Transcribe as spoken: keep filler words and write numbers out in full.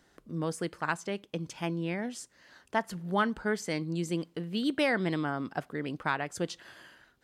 mostly plastic, in ten years, that's one person using the bare minimum of grooming products, which